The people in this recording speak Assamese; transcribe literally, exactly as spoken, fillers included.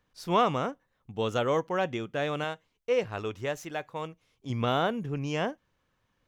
চোৱা মা, বজাৰৰ পৰা দেউতাই অনা এই হালধীয়া চিলাখন ইমান ধুনীয়া